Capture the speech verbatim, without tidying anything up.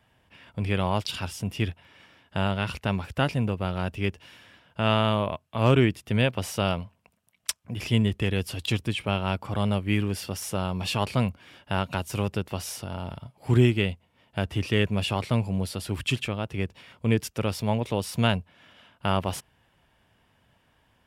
Үнэхээр олж харсан тэр гайхалтай Магдалины дуу байгаа. Тэгээд ойр үед тийм ээ бас дэлхийн нийтээрээ цочирдож байгаа коронавирус бас маш олон газруудад бас хүрээгээ тэлээд маш олон хүмүүс бас өвчилж байгаа. Тэгээд өнөөдөр бас Монгол улс маань бас